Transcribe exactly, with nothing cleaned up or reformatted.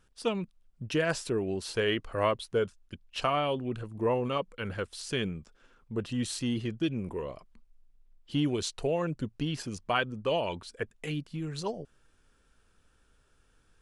Some jester will say, perhaps, that the child would have grown up and have sinned, but you see he didn't grow up. He was torn to pieces by the dogs at eight years old.